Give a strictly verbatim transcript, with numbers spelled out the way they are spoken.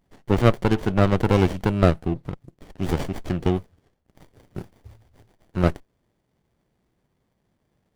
Pořád tady před náma teda leží ten nástup, zase s tímto na